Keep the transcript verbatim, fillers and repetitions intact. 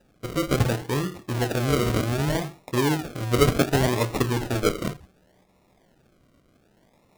Tylko pokój i zapewnienie rozumienia to jest wreszcie ponad aktywną sędziową.